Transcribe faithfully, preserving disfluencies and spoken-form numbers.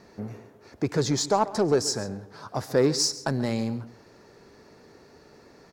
because you stop to listen, a face, a name,